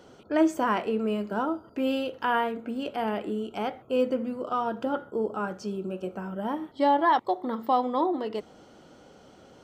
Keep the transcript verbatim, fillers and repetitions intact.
Lấy xài email go bible at awr dot org mấy cái tao ra. Giờ ra cốc nào phone nó mấy cái